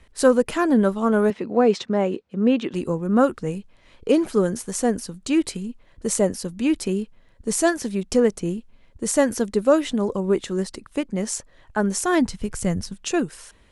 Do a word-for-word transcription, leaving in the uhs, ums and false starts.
So the canon of honorific waste may, immediately or remotely, influence the sense of duty, the sense of beauty, the sense of utility, the sense of devotional or ritualistic fitness, and the scientific sense of truth.